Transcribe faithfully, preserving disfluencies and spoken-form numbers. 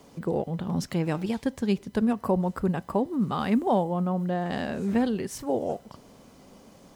igår där hon skrev, jag vet inte riktigt om jag kommer kunna komma imorgon om det är väldigt svårt.